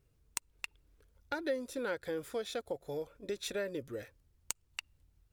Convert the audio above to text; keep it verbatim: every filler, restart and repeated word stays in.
Adɛn nti na akanfo hyɛ kɔkɔɔ de kyerɛ ne brɛ?